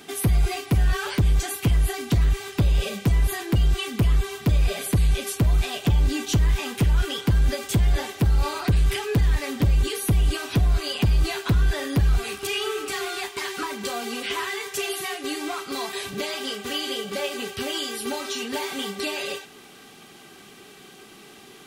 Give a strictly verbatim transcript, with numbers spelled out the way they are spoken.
Baby, please, won't you let me get it?